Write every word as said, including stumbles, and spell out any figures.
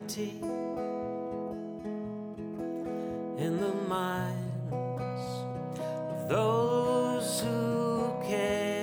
tea in the minds of those who care.